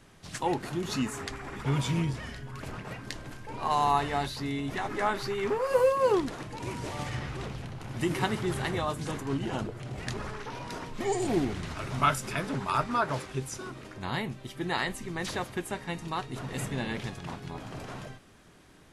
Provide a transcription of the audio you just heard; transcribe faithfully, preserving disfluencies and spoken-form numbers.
Oh, Knuschis. Knuschis. Oh, Yoshi. Ich hab Yoshi. Woohoo. Den kann ich mir jetzt einigermaßen kontrollieren. Uh. Du magst keinen Tomatenmark auf Pizza? Nein, ich bin der einzige Mensch, der auf Pizza keinen Tomaten... Ich esse generell keinen Tomatenmark.